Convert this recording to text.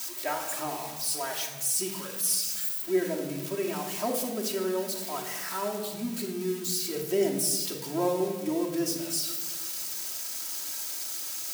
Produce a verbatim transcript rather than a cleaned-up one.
dot com slash secrets. We are going to be putting out helpful materials on how you can use events to grow your business.